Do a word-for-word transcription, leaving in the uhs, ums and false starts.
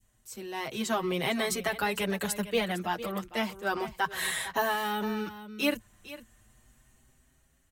silleen isommin. Ennen sitä kaikennäköistä pienempää tullut tehtyä, mutta ähm, ir-